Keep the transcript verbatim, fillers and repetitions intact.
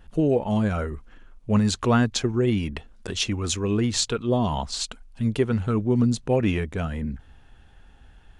Poor Io, one is glad to read that she was released at last and given her woman's body again.